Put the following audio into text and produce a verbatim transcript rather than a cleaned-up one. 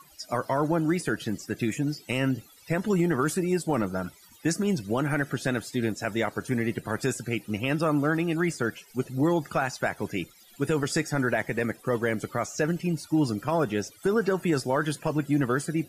are R one research institutions, and Temple University is one of them. This means one hundred percent of students have the opportunity to participate in hands-on learning and research with world-class faculty. With over six hundred academic programs across seventeen schools and colleges, Philadelphia's largest public university